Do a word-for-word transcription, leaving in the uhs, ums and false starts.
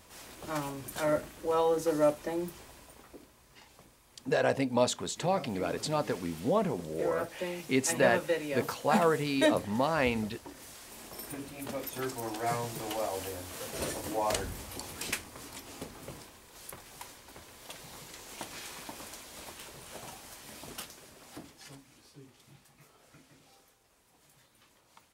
Um, our well is erupting. That I think Musk was talking about. It's not that we want a war, erupting. It's I that the clarity of mind. fifteen foot circle around the well then, of water.